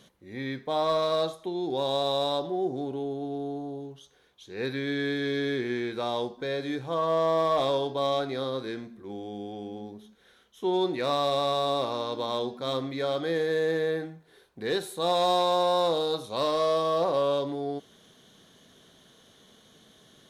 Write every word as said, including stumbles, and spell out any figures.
Ipastuamus, sedu daupedu hau bainadem plus, sun jabau cambiamen desazamus.